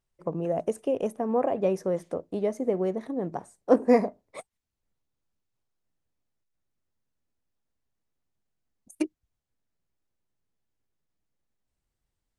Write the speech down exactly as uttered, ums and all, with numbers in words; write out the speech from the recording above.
comida. Es que esta morra ya hizo esto. Y yo así de, güey, déjame en paz. O sea,